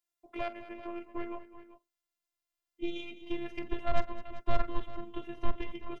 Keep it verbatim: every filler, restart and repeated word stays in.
Claramente todo el juego. Y tienes que empezar a consultar los puntos estratégicos.